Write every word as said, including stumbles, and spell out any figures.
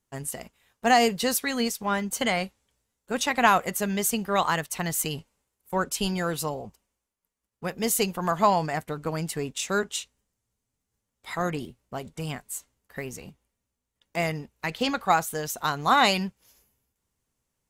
Wednesday. But I just released one today. Go check it out. It's a missing girl out of Tennessee, fourteen years old. Went missing from her home after going to a church party, like dance. Crazy. And I came across this online